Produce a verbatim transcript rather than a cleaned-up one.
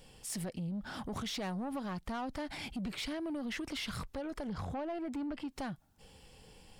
צבעים, וכשהאהובה ראתה אותה, היא ביקשה ממנו רשות לשכפל אותה לכל הילדים בכיתה.